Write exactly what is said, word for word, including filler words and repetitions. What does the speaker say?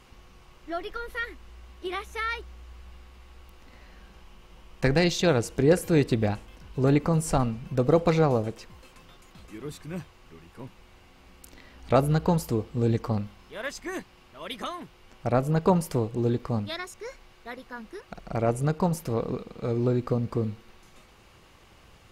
Тогда еще раз приветствую тебя, Лоликон-сан. Добро пожаловать. Рад знакомству, Лоликон. Рад знакомству, Лоликон. Рад знакомству, Лоликон-кун.